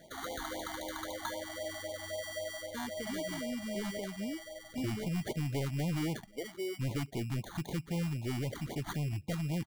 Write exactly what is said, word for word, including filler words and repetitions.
Les chimiques sont également les évêques, donc secrétaires de l'association du Parlement